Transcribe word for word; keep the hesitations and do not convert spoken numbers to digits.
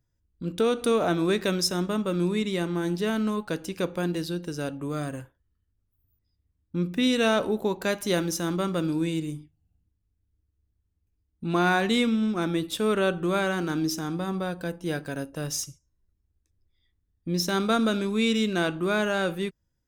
Mtoto ameweka misambamba miwili ya manjano katika pande zote za duara. Mpira uko kati ya misambamba miwili. Mwalimu amechora duara na misambamba kati ya karatasi. Misambamba miwili na duara viko